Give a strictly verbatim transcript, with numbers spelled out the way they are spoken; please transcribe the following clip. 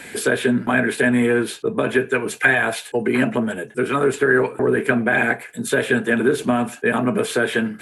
session, my understanding is the budget that was passed will be implemented. There's another scenario where they come back in session at the end of this month, the omnibus session,